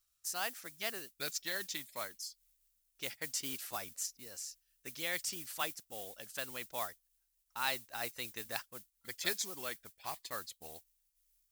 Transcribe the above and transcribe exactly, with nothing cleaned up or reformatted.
side, forget it. That's guaranteed fights. Guaranteed fights, yes. The Guaranteed Fights Bowl at Fenway Park. I I think that that would... The kids would like the Pop-Tarts Bowl.